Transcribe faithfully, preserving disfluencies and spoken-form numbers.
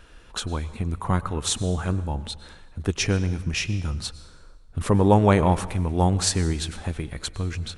Away came the crackle of small hand bombs and the churning of machine guns, and from a long way off came a long series of heavy explosions.